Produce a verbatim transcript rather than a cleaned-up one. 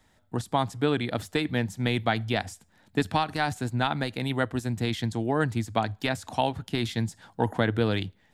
responsibility of statements made by guests. This podcast does not make any representations or warranties about guest qualifications or credibility.